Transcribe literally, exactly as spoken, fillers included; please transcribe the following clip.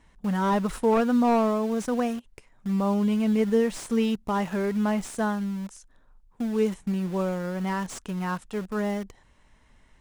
When I before the morrow was awake, moaning amid their sleep, I heard my sons, who with me were, and asking after bread.